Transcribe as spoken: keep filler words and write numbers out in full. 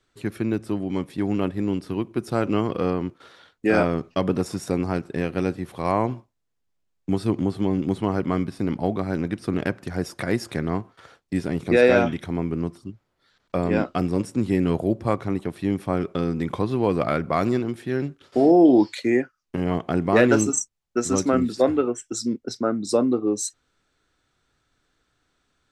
hier findet, so, wo man vierhundert hin und zurück bezahlt, ne? Ähm, Ja, äh, aber das ist dann halt eher relativ rar. Muss, muss man, muss man halt mal ein bisschen im Auge halten. Da gibt es so eine App, die heißt Skyscanner. Die ist eigentlich ja, ganz geil und ja, die kann man benutzen. Ähm, ja. Ansonsten hier in Europa kann ich auf jeden Fall äh, den Kosovo, also Albanien, empfehlen. Oh, okay. Ja, Ja, das Albanien ist, das ist sollte mal ein nicht. besonderes, ist, ein- ist mal ein besonderes